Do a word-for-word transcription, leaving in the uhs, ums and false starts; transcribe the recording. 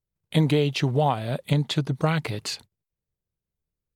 Engage a wire into the bracket.